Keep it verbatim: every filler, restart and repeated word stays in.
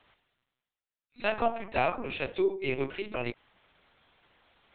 Cinq ans plus tard, le château est repris par les